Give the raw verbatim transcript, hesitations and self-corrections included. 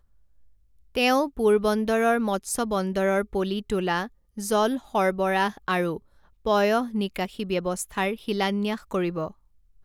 তেওঁ পোৰবন্দৰৰ মৎস্য বন্দৰৰ পলি তোলা, জল সৰবৰাহ আৰু পয়ঃনিকাশি ব্যৱস্থাৰ শিলান্যাস কৰিব।